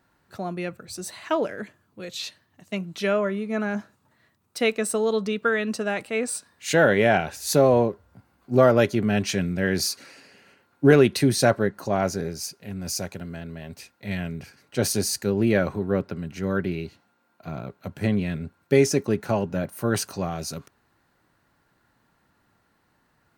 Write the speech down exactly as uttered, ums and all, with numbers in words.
Columbia versus Heller, which I think, Joe, are you going to take us a little deeper into that case? Sure, yeah. So, Laura, like you mentioned, there's really two separate clauses in the Second Amendment, and Justice Scalia, who wrote the majority uh, opinion, basically called that first clause a